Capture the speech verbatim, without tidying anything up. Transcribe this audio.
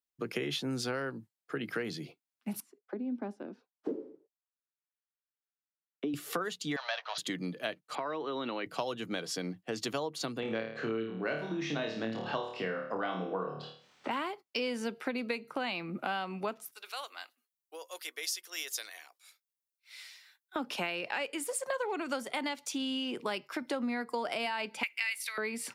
locations are pretty crazy. It's pretty impressive. A first-year medical student at Carle, Illinois College of Medicine has developed something that could revolutionize mental health care around the world. That is a pretty big claim. Um, what's the development? Well, okay, basically it's an app. Okay, I, is this another one of those N F T, like crypto miracle A I tech guy stories?